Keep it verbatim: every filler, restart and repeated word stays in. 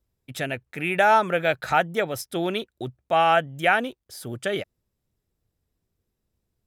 कानिचन क्रीडामृगखाद्यवस्तूनि उत्पाद्यानि सूचय।